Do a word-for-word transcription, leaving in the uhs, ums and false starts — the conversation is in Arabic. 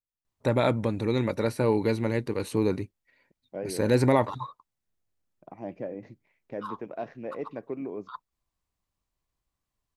حتى بقى ببنطلون المدرسة وجزمة اللي هي بتبقى السودا دي. بس ايوه. لازم ألعب. احنا كا- كانت بتبقى خناقتنا كل اسبوع.